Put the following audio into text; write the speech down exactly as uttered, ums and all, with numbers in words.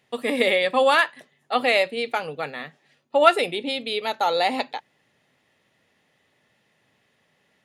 โอเค เพราะว่า โอเค พี่ฟังหนูก่อนนะ เพราะว่าสิ่งที่พี่บรีฟมาตอนแรกอะ